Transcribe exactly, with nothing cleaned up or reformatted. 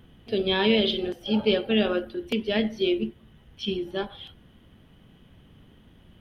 Inyito nyayo ya Jenoside yakorewe Abatutsi byagiye bitiza